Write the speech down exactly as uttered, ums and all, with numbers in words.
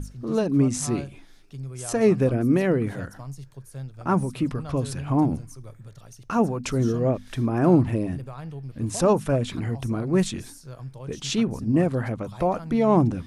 Let me see. Say that I marry her. I will keep her close at home. I will train her up to my own hand, and so fashion her to my wishes, that she will never have a thought beyond them.